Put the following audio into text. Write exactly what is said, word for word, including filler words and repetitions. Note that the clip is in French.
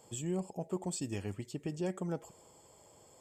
mesure, on peut considérer Wikipédia comme la première